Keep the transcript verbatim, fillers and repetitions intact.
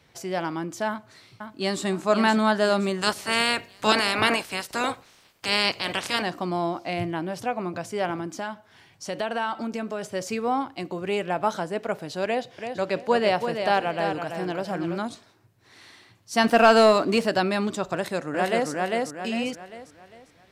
Castilla-La Mancha, y en su informe anual de dos mil doce pone de manifiesto que en regiones como en la nuestra, como en Castilla-La Mancha, se tarda un tiempo excesivo en cubrir las bajas de profesores, lo que puede afectar a la educación de los alumnos. Se han cerrado, dice también, muchos colegios rurales, rurales y